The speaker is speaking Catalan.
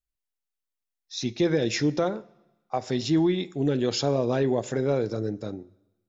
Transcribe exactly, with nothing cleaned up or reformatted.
Si queda eixuta, afegiu-hi una llossada d'aigua freda de tant en tant.